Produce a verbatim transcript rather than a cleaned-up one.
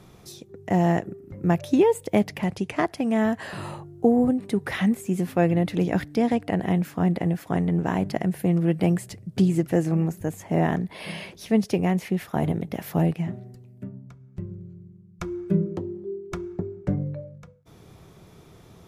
äh, markierst, at Kathi Kattinger. Und du kannst diese Folge natürlich auch direkt an einen Freund, eine Freundin weiterempfehlen, wo du denkst, diese Person muss das hören. Ich wünsche dir ganz viel Freude mit der Folge.